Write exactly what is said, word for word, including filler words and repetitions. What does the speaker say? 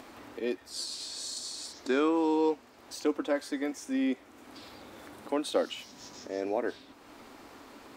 It still still protects against the cornstarch and water.